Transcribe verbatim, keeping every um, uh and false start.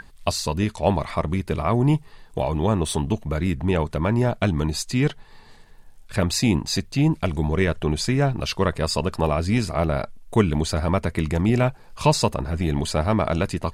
الصديق عمر حربيط العوني، وعنوانه صندوق بريد مئة وثمانية المنستير خمسين ستين الجمهورية التونسية. نشكرك يا صديقنا العزيز على كل مساهمتك الجميلة، خاصة هذه المساهمة التي